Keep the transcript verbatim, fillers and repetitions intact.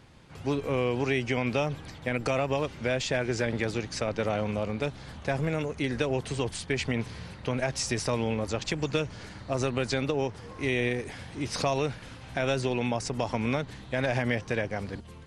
Bu, bu regionda, yəni Qarabağ və Şərqi Zəngəzur iqtisadi rayonlarında təxminən ildə otuz otuz beş min ton ət istehsal olunacaq ki, bu da Azərbaycanda o e, ixalı əvəz olunması baxımından yəni əhəmiyyətli rəqəmdir.